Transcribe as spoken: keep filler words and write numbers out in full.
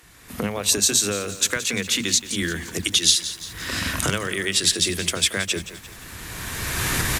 Now watch this. This is uh, scratching a cheetah's ear. It itches. I know her ear itches because he's been trying to scratch it.